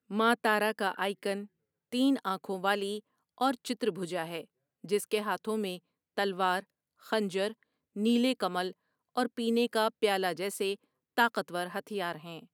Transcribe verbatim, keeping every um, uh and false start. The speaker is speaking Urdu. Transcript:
ماں تارا کا آئیکن تین آنکھوں والی اور چتربھجا ہے جس کے ہاتھوں میں تلوار، خنجر، نیلے کمل اور پینے کا پیالہ جیسے طاقتور ہتھیار ہیں۔